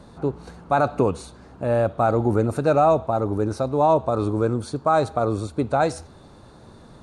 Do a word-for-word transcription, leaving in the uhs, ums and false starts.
para todos, é, para o governo federal, para o governo estadual, para os governos municipais, para os hospitais.